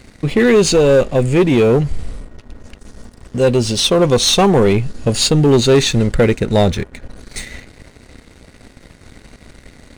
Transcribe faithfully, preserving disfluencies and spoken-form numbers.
So here is a, a video that is a sort of a summary of symbolization in predicate logic.